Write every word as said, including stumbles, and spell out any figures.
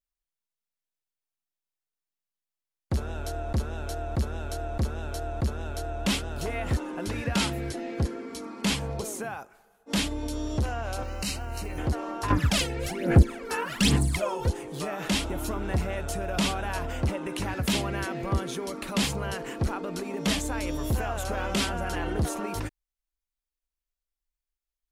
From the head to the heart, I head to California, bonjour coastline, probably the best I ever felt. Scribe lines on that loose leaf.